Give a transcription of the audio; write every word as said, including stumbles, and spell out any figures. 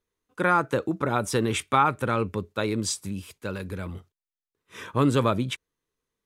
Kráte u práce, než pátral po tajemstvích telegramu. Honzova výčka